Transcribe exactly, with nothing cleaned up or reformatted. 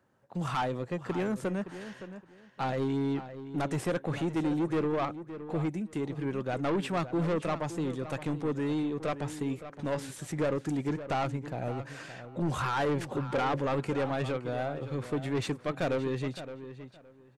com raiva, que é criança, né? Aí, na terceira corrida, ele liderou a corrida inteira em primeiro lugar. Na última curva, eu ultrapassei ele. Eu taquei um poder e ultrapassei. Nossa, esse garoto, ele gritava em casa, com raiva, ficou brabo lá, não queria mais jogar. Foi divertido pra caramba, gente.